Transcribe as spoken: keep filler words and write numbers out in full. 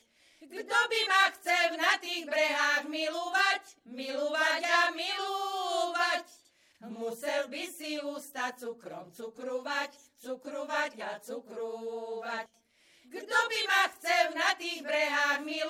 Kto by ma chcel na tých brehách milovať, milovať a milovať, musel by si ústa cukrom cukruvať, cukrovať a cukrovať. Kto by ma chcel na tých brehách milovať,